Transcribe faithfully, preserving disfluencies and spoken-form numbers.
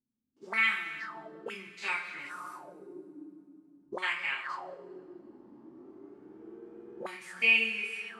Round in darkness. Blackout. When stays